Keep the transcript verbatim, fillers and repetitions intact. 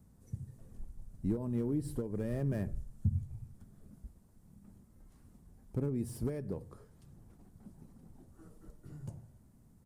i on je u isto vreme prvi svedok